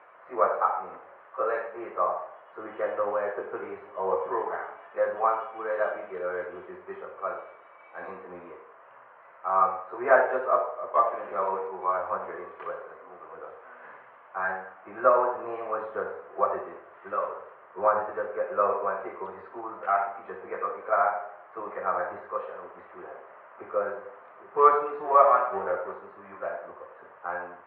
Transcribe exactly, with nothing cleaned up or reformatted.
see what's happening, collect data so we can know where to place our program. There's one school there that we did already, which is Bishop College, an intermediate. Um, so we had just up, approximately about over one hundred influencers moving with us. And the Loud name was just what it is, Loud. We wanted to just get Loud, we want to take over the schools, ask the teachers to get out the class so we can have a discussion with the students. Because the persons who are on board are persons who you guys look up to. And